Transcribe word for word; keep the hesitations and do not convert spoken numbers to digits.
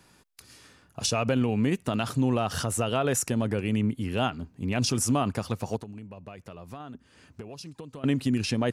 השעה הבינלאומית, אנחנו לחזרה להסכם הגרעין עם איראן. עניין של זמן, כך לפחות אומרים בבית הלבן. בוושינגטון טוענים כי נרשמה